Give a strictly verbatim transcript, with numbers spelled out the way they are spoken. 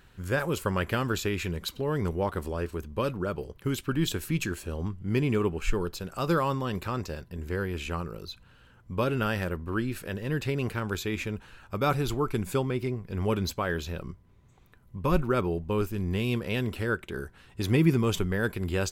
That was from my conversation exploring the walk of life with Bud Rebel, who has produced a feature film, many notable shorts, and other online content in various genres. Bud and I had a brief and entertaining conversation about his work in filmmaking and what inspires him. Bud Rebel, both in name and character, is maybe the most American guest